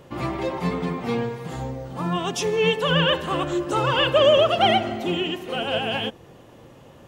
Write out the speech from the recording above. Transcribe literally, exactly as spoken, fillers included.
Agitata da due venti freddi